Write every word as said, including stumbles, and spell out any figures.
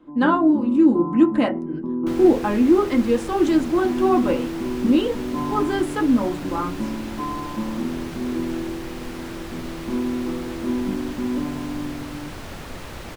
Now you, Blue Captain, who are you and your soldiers going to obey? Me or the sub-nosed ones?